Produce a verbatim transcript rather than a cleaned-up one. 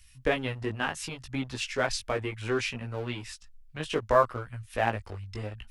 Benyon did not seem to be distressed by the exertion in the least. Mister Barker emphatically did.